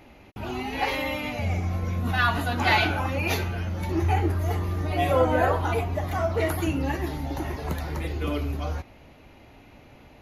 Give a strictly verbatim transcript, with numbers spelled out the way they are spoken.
เปล่ามาสนใจไม่โดนแล้วค่ะจะเข้าเป็นจริงแล้วไม่โดน